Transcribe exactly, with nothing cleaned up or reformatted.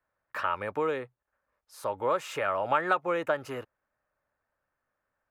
खांबे पळय, सगळो शेळो मांडला पळय तांचेर.